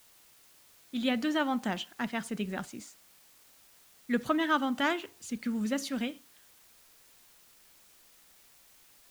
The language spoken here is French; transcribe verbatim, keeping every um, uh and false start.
Il y a deux avantages à faire cet exercice. Le premier avantage, c'est que vous vous assurez